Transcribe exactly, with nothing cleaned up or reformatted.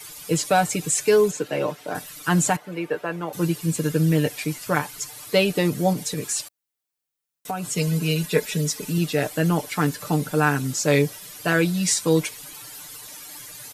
is firstly the skills that they offer, and secondly that they're not really considered a military threat. They don't want to ex- fighting the Egyptians for Egypt. They're not trying to conquer land, so they're a useful